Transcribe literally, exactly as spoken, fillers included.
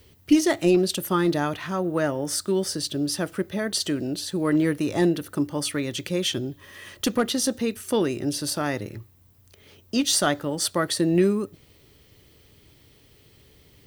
PISA aims to find out how well school systems have prepared students who are near the end of compulsory education to participate fully in society. Each cycle sparks a new